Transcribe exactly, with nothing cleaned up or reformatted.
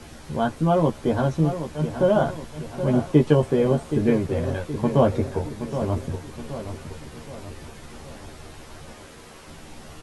まあ、集まろうっていう話になったら、まあ、日程調整をするみたいなことは結構しますね。